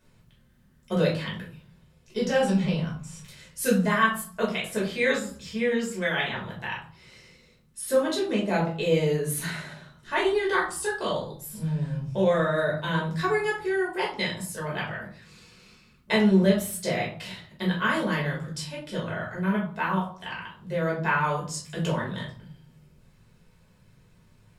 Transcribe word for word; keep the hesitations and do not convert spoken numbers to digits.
Although it can be. It does enhance. So that's, okay, so here's here's where I am with that. So much of makeup is hiding your dark circles mm. or um, covering up your redness or whatever. And lipstick and eyeliner in particular are not about that. They're about adornment.